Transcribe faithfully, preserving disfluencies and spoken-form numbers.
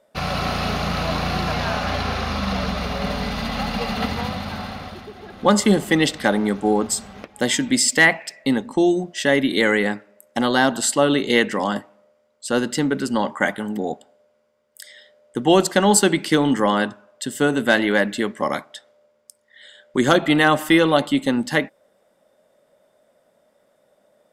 Once you have finished cutting your boards, they should be stacked in a cool, shady area and allowed to slowly air dry so the timber does not crack and warp. The boards can also be kiln dried to further value add to your product. We hope you now feel like you can take